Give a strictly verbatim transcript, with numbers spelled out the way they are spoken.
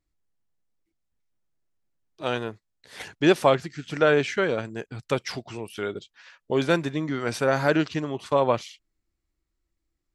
Aynen. Bir de farklı kültürler yaşıyor ya hani, hatta çok uzun süredir. O yüzden dediğin gibi mesela her ülkenin mutfağı var.